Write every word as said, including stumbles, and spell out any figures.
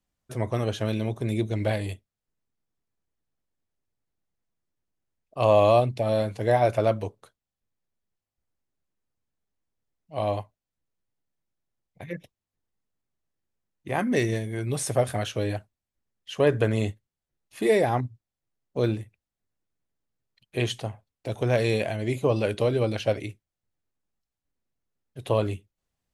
مكرونه بشاميل اللي ممكن نجيب جنبها ايه؟ اه، انت انت جاي على تلبك. اه. يا عم، نص فرخه مشويه، شويه بانيه، في ايه يا عم؟ قول لي. قشطه. تاكلها ايه، امريكي ولا ايطالي ولا شرقي؟ ايطالي.